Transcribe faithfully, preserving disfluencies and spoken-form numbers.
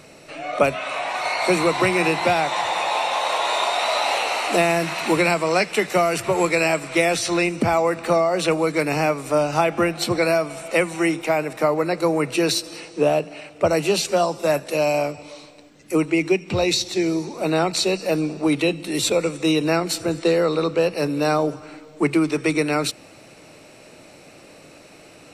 but because we're bringing it back. And we're going to have electric cars, but we're going to have gasoline-powered cars, and we're going to have uh, hybrids. We're going to have every kind of car. We're not going with just that. But I just felt that uh, it would be a good place to announce it, and we did sort of the announcement there a little bit, and now we do the big announcement.